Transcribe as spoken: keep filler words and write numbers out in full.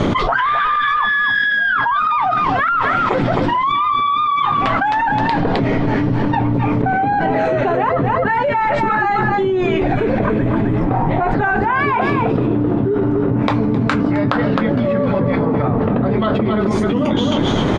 Даєш, маленький! Podchodzę! Ja nie macie parę